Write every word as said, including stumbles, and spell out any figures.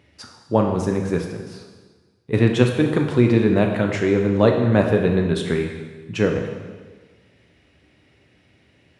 One was in existence. It had just been completed in that country of enlightened method and industry, Germany.